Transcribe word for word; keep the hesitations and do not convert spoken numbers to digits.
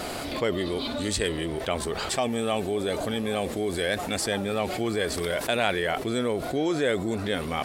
ဖွဲ့ပြီးဖို့ရွေးချယ်ပြီးဖို့တောင်းဆိုတာ၆မြင်းဆောင်၉၀ ခုနှစ်မြင်းဆောင်၉၀ ၂၀မြင်းဆောင်၉၀ဆိုတဲ့အဲ့ဒါတွေကဦးဇင်းတို့၉၀ခုနှစ်မှာ